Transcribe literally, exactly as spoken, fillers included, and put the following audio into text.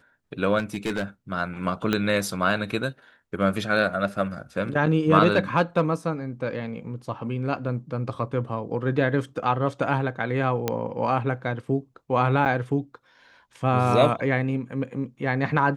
اللي هو انت كده مع مع كل الناس ومعانا كده، يبقى مفيش حاجه انا افهمها، فاهم؟ يعني يا مع ريتك ال... حتى مثلا انت يعني متصاحبين، لا ده انت ده انت خاطبها اوريدي، عرفت عرفت اهلك عليها و... واهلك عرفوك واهلها عرفوك. ف بالظبط. يعني م... م- يعني احنا